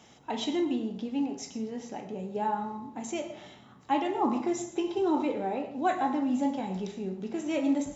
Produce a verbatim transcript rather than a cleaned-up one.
I shouldn't be giving excuses like they're young. I said I don't know because thinking of it right what other reason can I give you because they're in the